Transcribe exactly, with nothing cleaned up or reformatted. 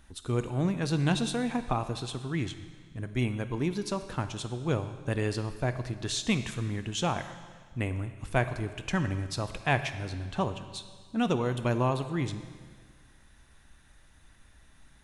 It's good only as a necessary hypothesis of reason in a being that believes itself conscious of a will, that is, of a faculty distinct from mere desire, namely, a faculty of determining itself to action as an intelligence, in other words, by laws of reason.